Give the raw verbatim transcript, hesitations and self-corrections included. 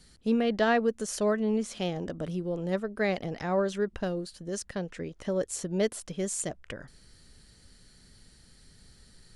He may die with the sword in his hand, but he will never grant an hour's repose to this country till it submits to his scepter."